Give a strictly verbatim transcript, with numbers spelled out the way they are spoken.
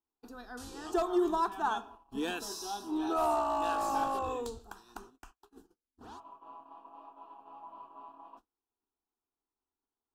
Do I, are we in? Don't you lock that! Yes. Done. Yes. No! Yes.